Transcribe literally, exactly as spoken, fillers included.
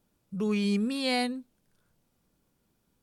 擂面